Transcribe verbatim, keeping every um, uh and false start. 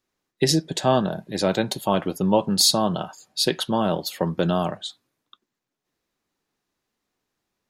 Isipatana is identified with the modern Sarnath, six miles from Benares.